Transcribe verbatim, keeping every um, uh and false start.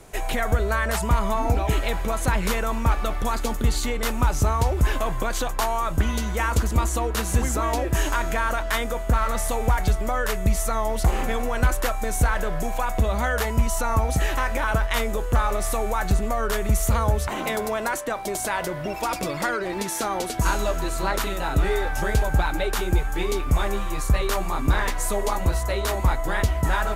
Carolina's my home, and plus I hit them out the parks, don't put shit in my zone. A bunch of R B Is, cause my soldiers is on. I got an anger problem, so I just murdered these songs. And when I step inside the booth, I put hurt in these songs. I got an anger problem, so I just murder these songs. And when I step inside the booth, I put hurt in these songs. I love this life that I live, dream about making it big. Money is stay on my mind, so I'ma stay on my grind. Not a